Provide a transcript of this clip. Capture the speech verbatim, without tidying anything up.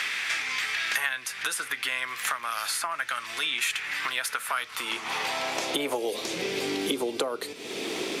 And this is the game from uh, Sonic Unleashed, when he has to fight the evil, evil dark